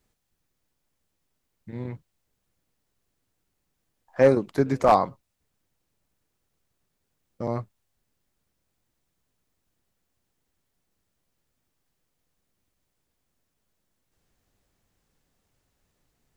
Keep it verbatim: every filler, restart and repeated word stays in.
مم. حلو، بتدي طعم. اه.